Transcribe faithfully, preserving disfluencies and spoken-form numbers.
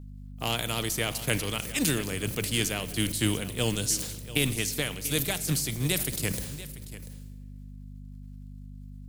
Uh, and obviously Alex Pietrangelo, not injury related, but he is out due to an illness in his family. So they've got some significant